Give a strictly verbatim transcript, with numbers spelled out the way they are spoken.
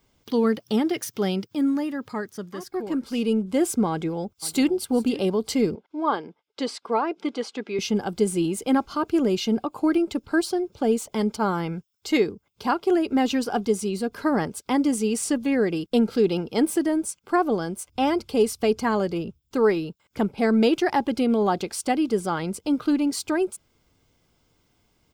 explored and explained in later parts of this course. After completing this module, students will be able to one Describe the distribution of disease in a population according to person, place, and time. two Calculate measures of disease occurrence and disease severity, including incidence, prevalence, and case fatality. three Compare major epidemiologic study designs, including strengths